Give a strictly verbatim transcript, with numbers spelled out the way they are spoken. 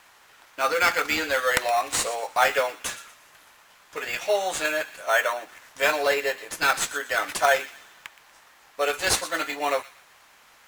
Now they're not going to be in there very long, so I don't put any holes in it. I don't ventilate it. It's not screwed down tight. But if this were going to be one of